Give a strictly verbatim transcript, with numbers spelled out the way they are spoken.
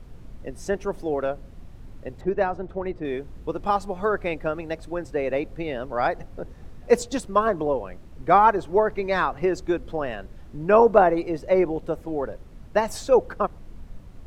in Central Florida in two thousand twenty-two with a possible hurricane coming next Wednesday at eight p.m., right? It's just mind-blowing. God is working out His good plan. Nobody is able to thwart it. That's so comforting.